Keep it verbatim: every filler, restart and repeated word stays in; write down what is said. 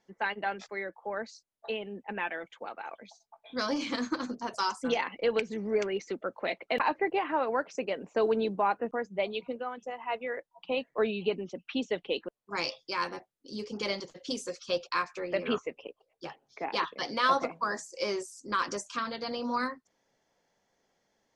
signed on for your course in a matter of twelve hours. Really? That's awesome. Yeah, it was really super quick. And I forget how it works again. So when you bought the course, then you can go into Have Your Cake, or you get into Piece of Cake. Right. Yeah. That you can get into the Piece of Cake after you. The Piece of Cake. Yeah. Gotcha. Yeah. But now okay. the course is not discounted anymore.